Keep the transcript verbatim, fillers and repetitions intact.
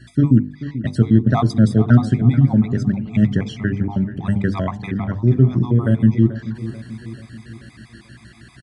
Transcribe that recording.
food, and so your metabolism slows down, so your main home is when you can't gesture, your home blank is off, you have a little bit more energy.